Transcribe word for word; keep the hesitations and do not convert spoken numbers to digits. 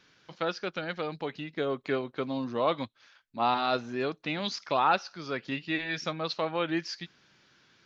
Confesso que eu também falei um pouquinho que eu, que eu, que eu não jogo, mas eu tenho uns clássicos aqui que são meus favoritos, que